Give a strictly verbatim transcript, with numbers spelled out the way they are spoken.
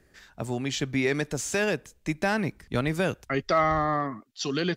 עבור מי שביים את הסרט טיטניק, יוני ורט. הייתה צוללת